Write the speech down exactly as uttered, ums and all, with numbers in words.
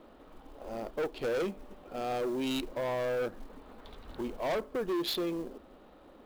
Uh, okay, uh, we are we are producing